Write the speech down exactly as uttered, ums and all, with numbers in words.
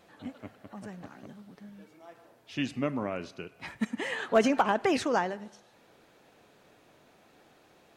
哎，放在哪儿了？我的。She's memorized it. 我已经把它背出来了。